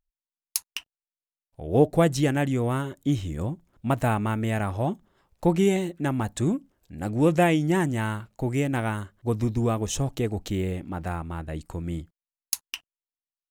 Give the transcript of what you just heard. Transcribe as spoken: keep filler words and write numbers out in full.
Gũkwanjia na riũa ihiũ mathaa ma mĩaraho kũgĩe na matu, naguo thaa inyanya kũgĩe na gũthuthua gũcoke gũkĩe mathaa ma thaa ikũmi.